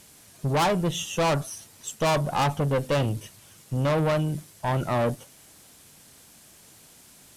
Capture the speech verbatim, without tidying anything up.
Why the shots stopped after the tenth, no one on earth